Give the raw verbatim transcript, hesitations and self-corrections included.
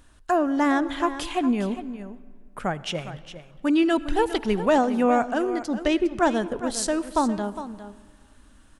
"Oh, lamb, how can you?" cried Jane, "when you know perfectly well you are our own little baby brother that we're so fond of."